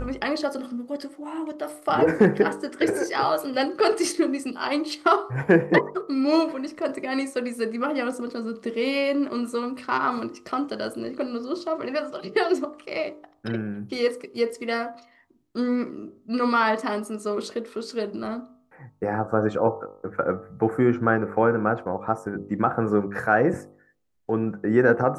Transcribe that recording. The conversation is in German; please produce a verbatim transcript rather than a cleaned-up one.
habe mich angeschaut und noch so, wow, what the fuck, das rastet richtig aus. Und dann konnte ich nur diesen Einschauen-Move und ich konnte gar nicht so diese, die machen ja auch so manchmal so drehen und so ein Kram und ich konnte das nicht. Ich konnte nur so schaffen und ich war so, okay, Mhm. okay, jetzt, jetzt wieder mm, normal tanzen, so Schritt für Schritt, ne? Ja, was ich auch, äh, wofür ich meine Freunde manchmal auch hasse, die machen so einen Kreis und jeder tanzt